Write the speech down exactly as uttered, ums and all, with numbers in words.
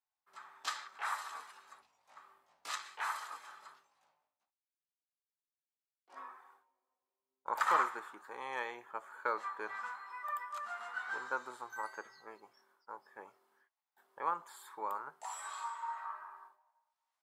Of course defeat. Yeah, you have help there. But that doesn't matter really. Okay. I want Swan.